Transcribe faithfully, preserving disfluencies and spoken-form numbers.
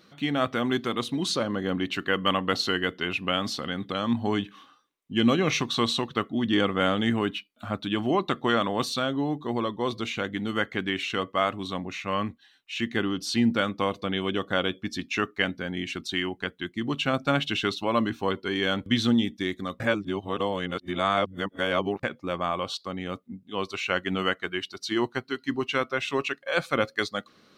Kínát említed, azt muszáj megemlítsük ebben a beszélgetésben szerintem, hogy ugye nagyon sokszor szoktak úgy érvelni, hogy hát ugye voltak olyan országok, ahol a gazdasági növekedéssel párhuzamosan sikerült szinten tartani, vagy akár egy picit csökkenteni is a cé o kettő kibocsátást, és ezt valami fajta ilyen bizonyítéknak lehet leválasztani a gazdasági növekedést a cé o kettő kibocsátásról, csak elfeledkeznek